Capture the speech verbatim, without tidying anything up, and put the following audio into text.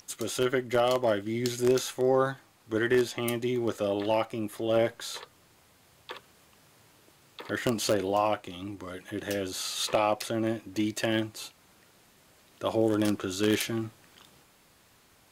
specific job I've used this for, but it is handy with a locking flex. I shouldn't say locking, but it has stops in it, detents, to hold it in position.